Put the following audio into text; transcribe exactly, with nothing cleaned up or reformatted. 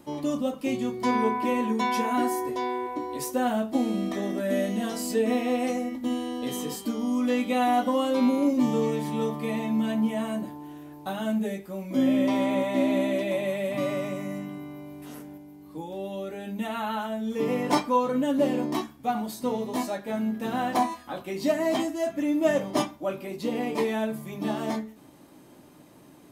Todo aquello por lo que luchaste está a punto de nacer. Ese es tu legado al mundo, es lo que mañana han de comer. Jornalero, jornalero, vamos todos a cantar, al que llegue de primero o al que llegue al final.